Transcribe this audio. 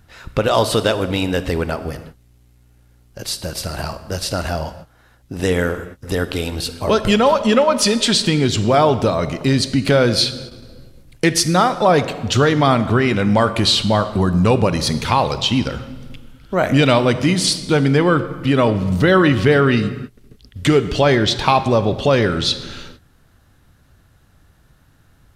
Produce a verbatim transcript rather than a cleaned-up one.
But also that would mean that they would not win. That's that's not how that's not how their their games are. Well, you know what you know what's interesting as well, Doug, is because it's not like Draymond Green and Marcus Smart were nobodies in college either. Right. You know, like these, I mean, they were, you know, very, very good players, top level players.